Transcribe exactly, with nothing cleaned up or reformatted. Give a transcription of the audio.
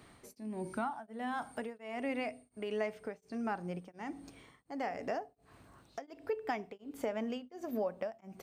Question നോക്കുക. അതിൽ ഒരു വേറൊരു ഡെയിലി ലൈഫ് ക്വസ്റ്റ്യൻ പറഞ്ഞിരിക്കുന്നത്, അതായത് a liquid contains seven liters of water and